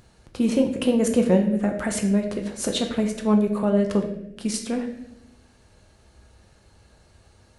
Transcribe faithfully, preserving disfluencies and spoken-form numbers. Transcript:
Do you think the king has given, without pressing motive, such a place to one you call a little cuistre?